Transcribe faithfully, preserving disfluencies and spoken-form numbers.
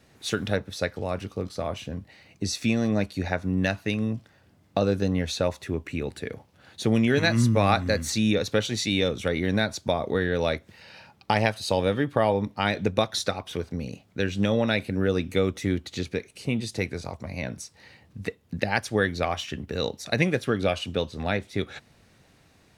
certain type of psychological exhaustion is feeling like you have nothing other than yourself to appeal to. So when you're in that mm. spot, that C E O, especially C E Os, right? You're in that spot where you're like, I have to solve every problem. I the buck stops with me. There's no one I can really go to to just be, can you just take this off my hands? Th- that's where exhaustion builds. I think that's where exhaustion builds in life too.